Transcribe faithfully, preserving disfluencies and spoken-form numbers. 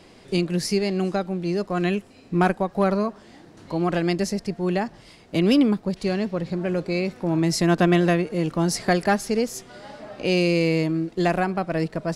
e inclusive nunca ha cumplido con el marco acuerdo como realmente se estipula en mínimas cuestiones, por ejemplo lo que es, como mencionó también el, el concejal Cáceres, eh, la rampa para discapacitados.